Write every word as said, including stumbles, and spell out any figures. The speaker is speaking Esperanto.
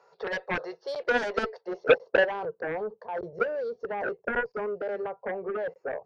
Tre pozitive elektis Esperanton kaj ĝuis la etoson de la kongreso.